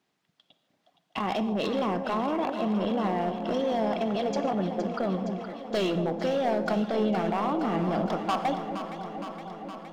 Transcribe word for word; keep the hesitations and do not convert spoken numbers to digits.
À, em nghĩ là có đó, em nghĩ là cái, ơ em nghĩ là chắc là mình cũng cần tìm một cái, ơ, công ty nào đó mà nhận thực tập ấy.